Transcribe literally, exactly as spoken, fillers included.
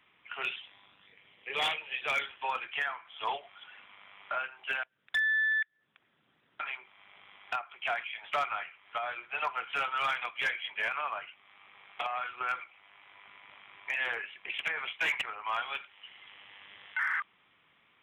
because the land is owned by the council, and uh, planning applications, don't they? So they're not going to turn their own objection down, are they? So, um, yeah, it's, it's a bit of a stinker at the moment.